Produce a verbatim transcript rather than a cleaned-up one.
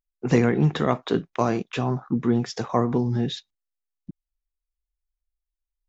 They are interrupted by John, who brings the horrible news.